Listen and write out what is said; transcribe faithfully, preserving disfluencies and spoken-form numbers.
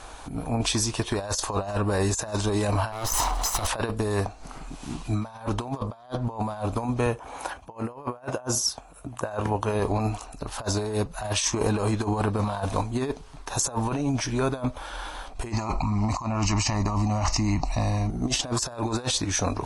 اون چیزی که توی اسفار اربعه صدرایی هم هست، سفر به مردم و بعد با مردم به بالا و بعد از در واقع اون فضای عرشی و الهی دوباره به مردم. یه تصور اینجوری آدم پیدا میکنه راجع به شهید آوینو وقتی میشنوه سرگذشت ایشون رو.